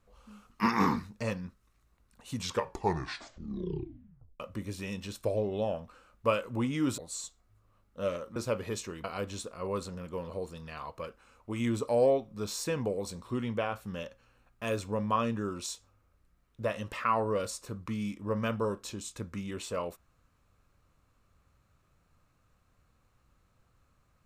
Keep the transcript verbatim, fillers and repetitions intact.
And he just got punished because he didn't just follow along. But we use, uh, this have a history. I just, I wasn't going to go into the whole thing now, but we use all the symbols, including Baphomet, as reminders that empower us to be, remember to, to be yourself.